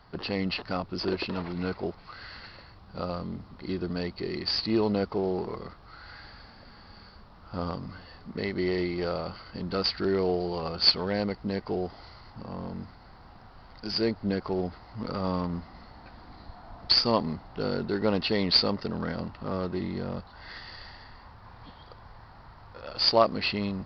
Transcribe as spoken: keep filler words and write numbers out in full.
a change composition of the nickel, um, either make a steel nickel or um, maybe a uh, industrial uh, ceramic nickel, um, zinc nickel, um, something. Uh, they're going to change something around. Uh, the uh, slot machine